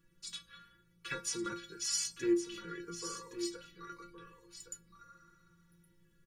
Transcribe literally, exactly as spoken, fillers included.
Katzimatidis States of Staten Island.